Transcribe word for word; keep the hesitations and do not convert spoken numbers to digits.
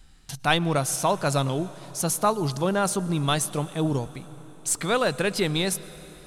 Teimuras Salkazanov sa stal už dvojnásobným majstrom Európy. Skvelé tretie miesto